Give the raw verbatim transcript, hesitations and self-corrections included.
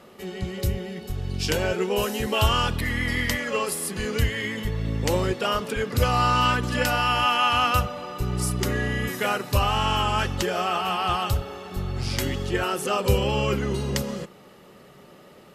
Червоні маки розцвіли, ой там три браття з Прикарпаття, життя за волю